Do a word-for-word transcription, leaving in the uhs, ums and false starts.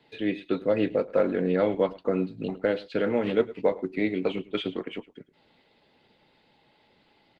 ühistatud vahipataljoni auvahtkond ning pärast tseremoonia lõppu pakuti kõigil tasuta sõdurisuppi.